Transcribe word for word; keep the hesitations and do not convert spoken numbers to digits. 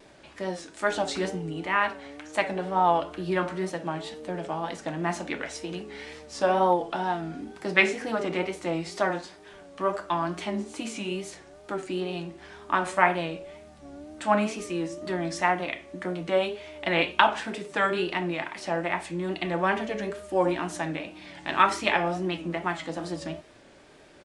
Because first off, she doesn't need that. Second of all, you don't produce that much. Third of all, it's gonna mess up your breastfeeding. So, um, because basically what they did is they started Brooke on ten C C's per feeding on Friday, twenty C C's during Saturday during the day, and they upped her to thirty on the Saturday afternoon, and they wanted her to drink forty on Sunday. And obviously I wasn't making that much because I was just making